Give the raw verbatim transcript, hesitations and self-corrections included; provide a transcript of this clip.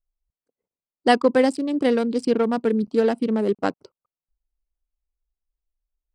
La cooperación entre Londres y Roma permitió la firma del pacto.